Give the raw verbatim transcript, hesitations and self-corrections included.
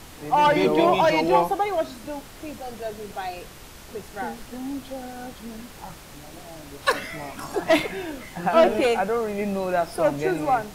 Oh, you do? Oh, you do? Somebody wants to do Please Don't Judge Me by Chris Brown. Don't judge me. Okay. I don't really know that song. So choose anyway. one.